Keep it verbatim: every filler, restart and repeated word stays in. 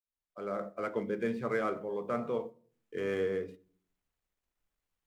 a la, a la competencia real. Por lo tanto, eh,